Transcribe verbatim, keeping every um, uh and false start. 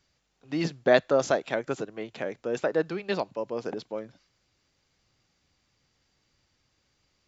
these better side characters than the main character. It's like they're doing this on purpose at this point.